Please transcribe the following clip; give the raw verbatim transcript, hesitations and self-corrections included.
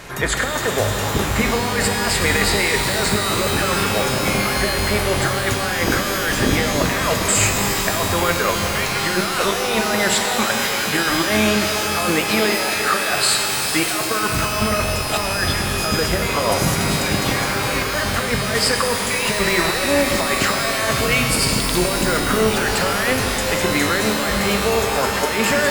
It's comfortable. People always ask me, they say it does not look comfortable. I've had people drive by in cars and yell, ouch, out the window. You're not laying on your stomach. You're laying on the iliac crest, the upper prominent part of the hip bone. Vertebrae bicycle can be ridden by triathletes who want to improve their time. It can be ridden by people for pleasure.